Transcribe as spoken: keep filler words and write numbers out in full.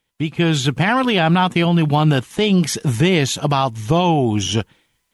because apparently I'm not the only one that thinks this about those.